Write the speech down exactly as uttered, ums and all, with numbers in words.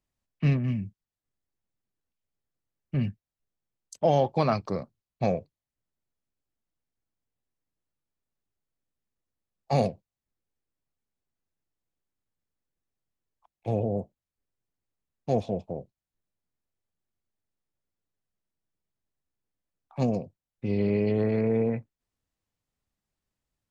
うんうん。うん。おー、コナン君。ほう。おう。おう。ほうほうほう。ほう。へえ。